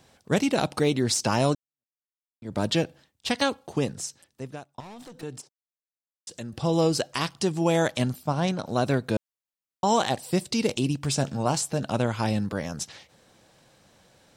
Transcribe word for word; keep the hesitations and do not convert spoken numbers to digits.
Ready to upgrade your style, your budget? Check out Quince. They've got all the goods and polos, activewear, and fine leather goods, all at fifty to eighty percent less than other high-end brands.